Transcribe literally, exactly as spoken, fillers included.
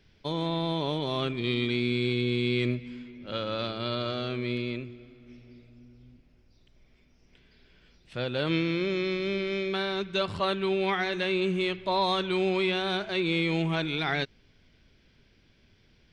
الضالين آمين. فلما دخلوا عليه قالوا يا أيها العزيز